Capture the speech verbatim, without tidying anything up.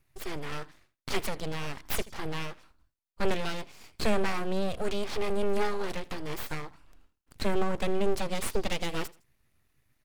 자나 가족이나 집하나 오늘날 그 마음이 우리 하나님 여호와를 떠나서 그 모든 민족의 신들에게